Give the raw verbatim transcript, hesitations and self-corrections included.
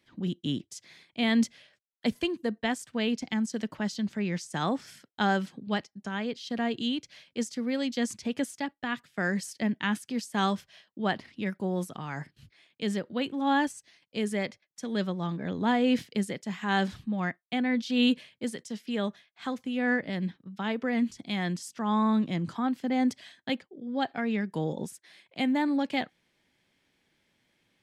we eat. And I think the best way to answer the question for yourself of what diet should I eat is to really just take a step back first and ask yourself what your goals are. Is it weight loss? Is it to live a longer life? Is it to have more energy? Is it to feel healthier and vibrant and strong and confident? Like, what are your goals? And then look at